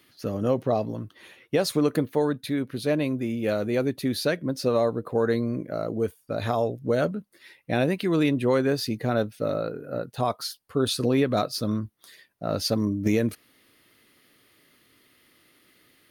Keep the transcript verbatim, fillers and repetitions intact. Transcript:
So no problem. Yes, we're looking forward to presenting the uh, the other two segments of our recording uh, with uh, Hal Webb. And I think you really enjoy this. He kind of uh, uh, talks personally about some uh, some of the info